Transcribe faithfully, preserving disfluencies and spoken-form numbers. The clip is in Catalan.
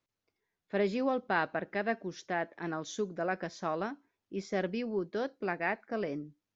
Fregiu el pa per cada costat en el suc de la cassola i serviu-ho tot plegat calent.